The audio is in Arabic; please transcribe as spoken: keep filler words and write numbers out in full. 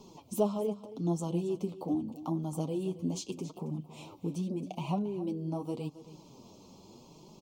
ظهرت نظرية الكون أو نظرية نشأة الكون، ودي من أهم النظريات